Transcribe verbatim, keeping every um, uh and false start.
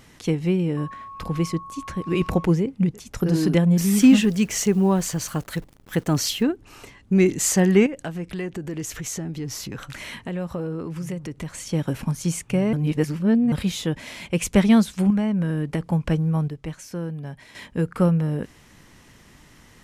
qui avez euh, trouvé ce titre et proposé le titre de ce euh, dernier livre. Si je dis que c'est moi, ça sera très prétentieux. Mais ça l'est avec l'aide de l'Esprit Saint, bien sûr. Alors, euh, vous êtes tertiaire franciscaine, une riche expérience vous-même euh, d'accompagnement de personnes euh, comme... Euh,